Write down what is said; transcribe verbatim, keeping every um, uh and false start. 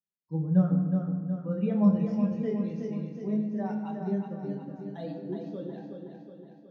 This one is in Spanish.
como norma. Podríamos decirle que se encuentra abierto, hay un solar.